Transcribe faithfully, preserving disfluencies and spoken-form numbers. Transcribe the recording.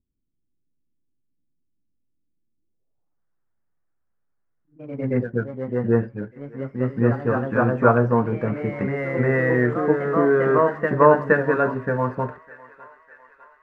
Bien sûr, bien sûr, bien sûr, tu as tu as raison de t'inquiéter. Mais il faut que tu vas observer la différence entre